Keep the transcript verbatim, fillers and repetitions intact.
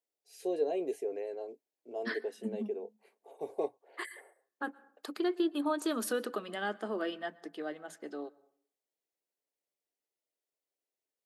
そうじゃないんですよね、なんなんでか知んないけど。ま、時々日本人もそういうとこ見習った方がいいなって気はありますけど。